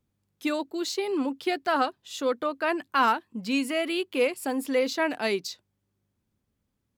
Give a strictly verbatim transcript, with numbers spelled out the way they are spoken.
Kyokushin मुख्यतः Shotokan आ जीजे री के संश्लेषण अछि।